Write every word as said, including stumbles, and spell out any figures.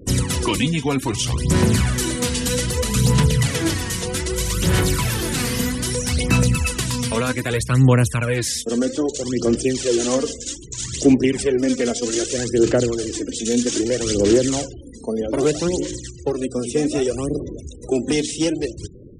Con Íñigo Alfonso. Hola, ¿qué tal están? Buenas tardes. Prometo, por mi conciencia y honor, cumplir fielmente las obligaciones del cargo de vicepresidente primero del Gobierno. Con lealtad. Prometo, por mi conciencia y honor, cumplir fielmente